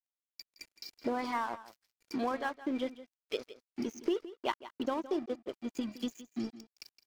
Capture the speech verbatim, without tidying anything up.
So I have more dots than just B I S B. Yeah, we don't say B I S B, we say B I S B.